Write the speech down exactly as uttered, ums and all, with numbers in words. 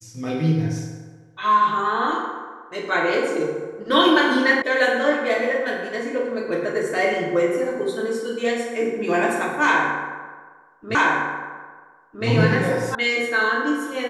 Malvinas. Ajá, me parece. No, imagínate hablando del viaje a las Malvinas y lo que me cuentas de esta delincuencia, justo en estos días eh, me iban a zafar. Me, me No me iban a zafar. digas. Me estaban diciendo